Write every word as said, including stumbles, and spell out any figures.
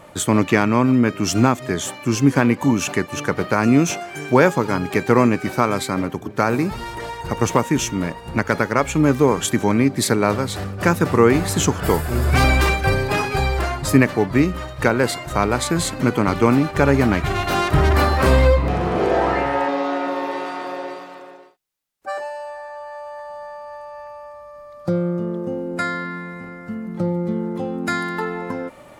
των ωκεανών με τους ναύτες, τους μηχανικούς και τους καπετάνιους που έφαγαν και τρώνε τη θάλασσα με το κουτάλι, θα προσπαθήσουμε να καταγράψουμε εδώ στη Φωνή της Ελλάδας κάθε πρωί στις οκτώ. Στην εκπομπή «Καλές θάλασσες» με τον Αντώνη Καραγιαννάκη.